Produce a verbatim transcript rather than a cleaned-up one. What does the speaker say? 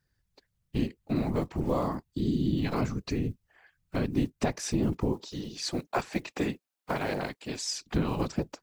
Et on va pouvoir y rajouter euh, des taxes et impôts qui sont affectés à la caisse de retraite.